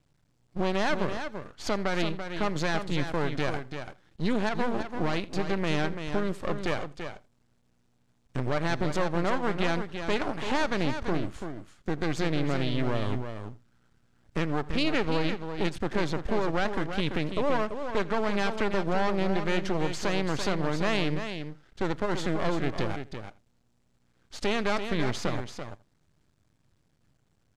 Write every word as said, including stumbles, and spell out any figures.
Whenever, Whenever somebody, somebody comes after comes you for a debt, debt, you have you a have right, right to demand, demand proof, proof of, debt. of debt. And what happens, what happens over and over again, over again they don't they have don't any have proof, proof that there's any money you owe. And repeatedly, it's because of poor record keeping, or they're going after the wrong individual of same or similar name to the person who owed a debt. Stand up for yourself.